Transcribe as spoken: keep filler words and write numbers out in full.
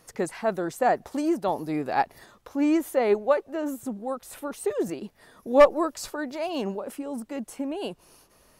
because Heather said, please don't do that. Please say, what does works for Susie? What works for Jane? What feels good to me?